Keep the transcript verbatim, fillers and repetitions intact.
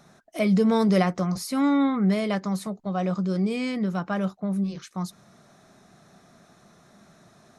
elles demandent de l'attention, mais l'attention qu'on va leur donner ne va pas leur convenir, je pense.